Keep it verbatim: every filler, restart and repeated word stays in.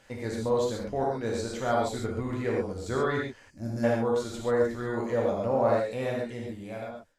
I think is most important is it travels through the boot heel of Missouri and then works its way through Illinois and Indiana.